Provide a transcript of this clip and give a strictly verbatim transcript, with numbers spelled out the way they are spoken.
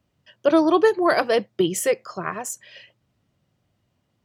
but a little bit more of a basic class